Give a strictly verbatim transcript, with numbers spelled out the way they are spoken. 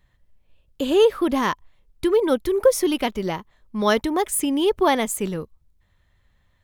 হেই সুধা, তুমি নতুনকৈ চুলি কাটিলা! মই তোমাক চিনিয়েই পোৱা নাছিলোঁ!